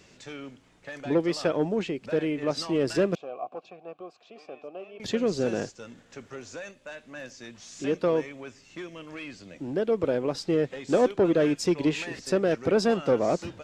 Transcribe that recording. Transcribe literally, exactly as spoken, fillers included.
Mluví se o muži, který vlastně zemřel a po třech dnech byl vzkříšen. To není přirozené. Je to nedobré, vlastně neodpovídající, když chceme prezentovat